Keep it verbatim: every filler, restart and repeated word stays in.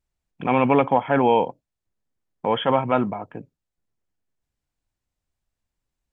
انما انا بقول لك هو حلو. هو هو شبه بلبع كده.